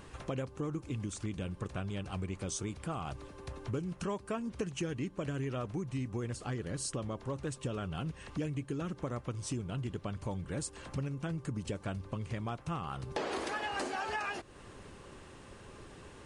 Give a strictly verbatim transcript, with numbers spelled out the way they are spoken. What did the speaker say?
pada produk industri dan pertanian Amerika Serikat. Bentrokan terjadi pada hari Rabu di Buenos Aires selama protes jalanan yang digelar para pensiunan di depan Kongres menentang kebijakan penghematan.